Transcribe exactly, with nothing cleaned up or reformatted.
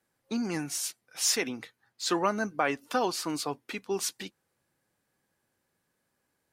Immense setting, surrounded by thousands of people speaking